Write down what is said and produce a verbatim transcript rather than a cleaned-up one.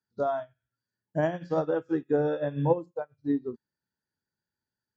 time, and South Africa and most countries of